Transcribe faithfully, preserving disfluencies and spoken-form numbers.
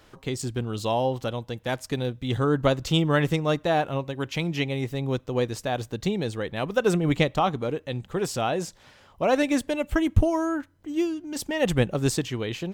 case has been resolved. I don't think that's going to be heard by the team or anything like that. I don't think we're changing anything with the way the status of the team is right now, but that doesn't mean we can't talk about it and criticize what I think has been a pretty poor mismanagement of the situation.